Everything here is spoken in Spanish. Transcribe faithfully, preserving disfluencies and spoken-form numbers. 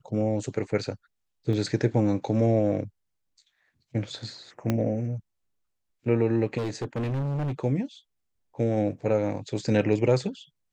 como super fuerza. Entonces que te pongan como, no sé, es como lo, lo, lo que se ponen en manicomios, como para sostener los brazos.